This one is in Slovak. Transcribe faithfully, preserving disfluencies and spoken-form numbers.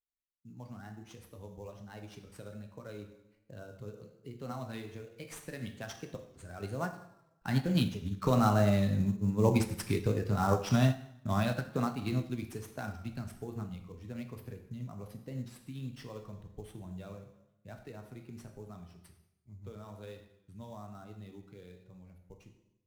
možno najdlhšia z toho bola, že najvyšší v Severnej Koreji. To, je to naozaj že extrémne ťažké to zrealizovať. Ani to nie je výkon, ale logisticky je to, je to náročné. No a ja takto na tých jednotlivých cestách vždy tam spoznám niekoho, vždy tam niekoho stretnem a vlastne ten s tým človekom to posúvam ďalej. Ja v tej Afrike my sa poznáme všetci. Mm-hmm. To je naozaj znova na jednej ruke, to môžem spočiť,